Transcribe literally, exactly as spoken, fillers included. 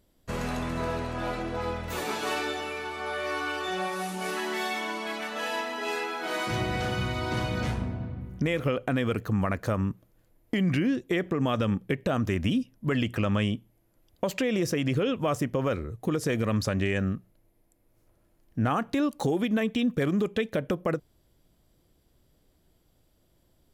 நேயர்கள் அனைவருக்கும் வணக்கம். இன்று ஏப்ரல் மாதம் எட்டாம் தேதி வெள்ளிக்கிழமை. ஆஸ்திரேலிய செய்திகள் வாசிப்பவர் குலசேகரம் சஞ்சயன். நாட்டில் கோவிட் நைன்டீன் பெருந்தொற்றை கட்டுப்படுத்த